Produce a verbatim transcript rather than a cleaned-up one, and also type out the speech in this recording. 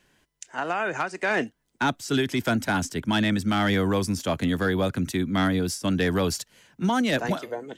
Hello, how's it going? Absolutely fantastic. My name is Mario Rosenstock, and you're very welcome to Mario's Sunday Roast. Manya, Thank wh- you very much.